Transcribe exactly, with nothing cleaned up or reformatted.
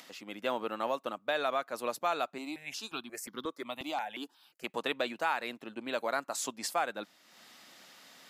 Ci meritiamo per una volta una bella pacca sulla spalla per il riciclo di questi prodotti e materiali che potrebbe aiutare entro il duemilaquaranta a soddisfare dal